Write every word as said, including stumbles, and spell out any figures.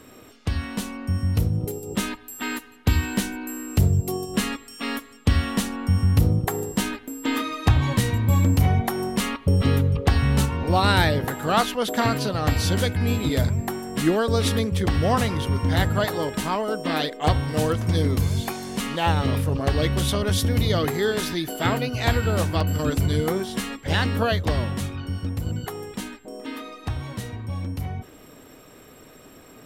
Live across Wisconsin on Civic Media, you're listening to Mornings with Pat Kreitlow, powered by Up North News. Now, from our Lake Wissota studio, here is the founding editor of Up North News, Pat Kreitlow.